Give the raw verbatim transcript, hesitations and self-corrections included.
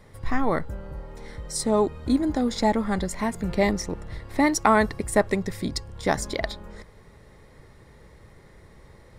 power. So even though Shadowhunters has been cancelled, fans aren't accepting defeat just yet.